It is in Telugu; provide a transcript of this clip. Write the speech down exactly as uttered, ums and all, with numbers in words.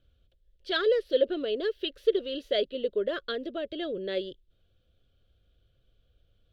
చాలా సులభమైన ఫిక్స్డ్ వీల్ సైకిళ్ళు కూడా అందుబాటులో ఉన్నాయి.